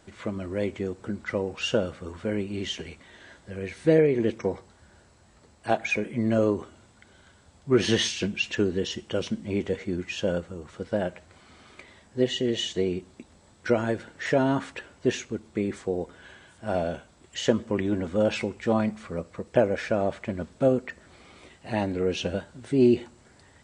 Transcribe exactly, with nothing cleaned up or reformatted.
from a radio control servo very easily. There is very little, absolutely no resistance to this. It doesn't need a huge servo for that. This is the drive shaft. This would be for a simple universal joint for a propeller shaft in a boat, and there is a V